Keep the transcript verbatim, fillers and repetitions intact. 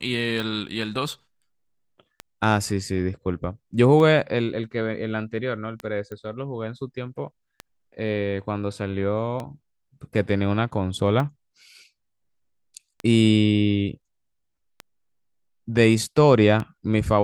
y el, y el dos. Ah, sí, sí, disculpa. Yo jugué el, el que ve- el anterior, ¿no? El predecesor lo jugué en su tiempo eh, cuando salió que tenía una consola. Y de historia, mi favorito